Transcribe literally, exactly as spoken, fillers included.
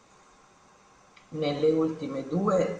Nelle ultime due